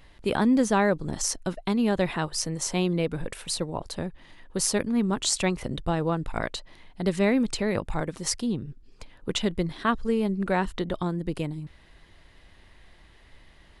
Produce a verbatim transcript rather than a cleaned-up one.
The undesirableness of any other house in the same neighbourhood for Sir Walter was certainly much strengthened by one part, and a very material part of the scheme, which had been happily engrafted on the beginning.